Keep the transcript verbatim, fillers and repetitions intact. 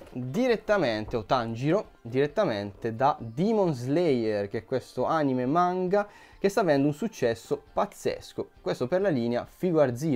direttamente, o Tanjiro, direttamente da Demon Slayer, che è questo anime manga che sta avendo un successo pazzesco. Questo per la linea Figuarts Zero.